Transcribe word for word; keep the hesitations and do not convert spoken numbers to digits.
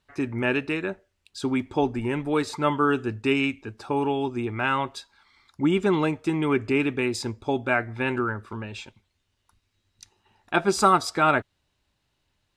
metadata. So we pulled the invoice number, the date, the total, the amount. We even linked into a database and pulled back vendor information. Effisoft's got a